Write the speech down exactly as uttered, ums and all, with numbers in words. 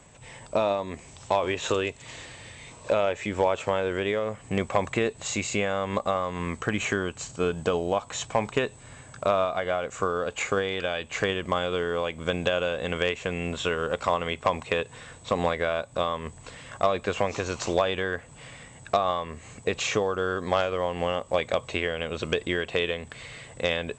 Um, obviously, uh, if you've watched my other video, new pump kit, C C M, um, pretty sure it's the deluxe pump kit. Uh, I got it for a trade. I traded my other, like, Vendetta Innovations or Economy pump kit, something like that. Um, I like this one because it's lighter, um, it's shorter. My other one went, like, up to here and it was a bit irritating. And